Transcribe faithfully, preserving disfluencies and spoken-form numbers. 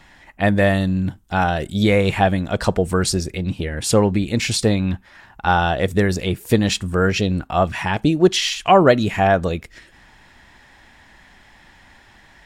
and then uh, Ye having a couple verses in here. So it'll be interesting uh, if there's a finished version of Happy, which already had like